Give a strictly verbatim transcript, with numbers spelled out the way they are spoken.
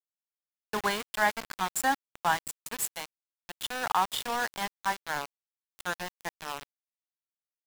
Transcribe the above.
The Wave Dragon concept combines existing mature offshore and hydro turbine technology.